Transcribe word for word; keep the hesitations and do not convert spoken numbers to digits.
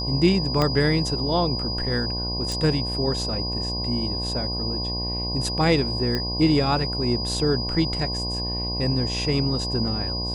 Indeed, the barbarians had long prepared with studied foresight this deed of sacrilege, in spite of their idiotically absurd pretexts and their shameless denials.